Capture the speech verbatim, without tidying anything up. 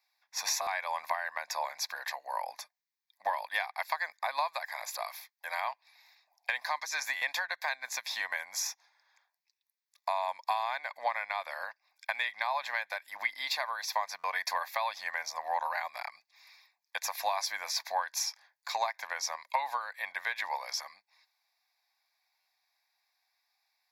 societal, environmental, and spiritual world. World, yeah, I fucking, I love that kind of stuff, you know? It encompasses the interdependence of humans um, on one another, and the acknowledgement that we each have a responsibility to our fellow humans and the world around them. It's a philosophy that supports collectivism over individualism.